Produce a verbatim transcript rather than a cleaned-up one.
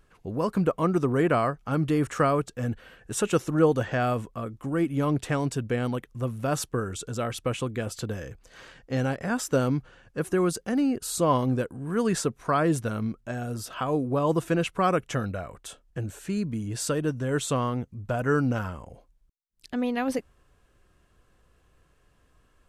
Well, welcome to Under the Radar. I'm Dave Trout, and it's such a thrill to have a great young talented band like The Vespers as our special guest today. And I asked them if there was any song that really surprised them as how well the finished product turned out. And Phoebe cited their song Better Now. I mean, I was